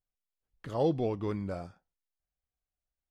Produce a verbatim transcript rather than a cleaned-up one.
Grauburgunder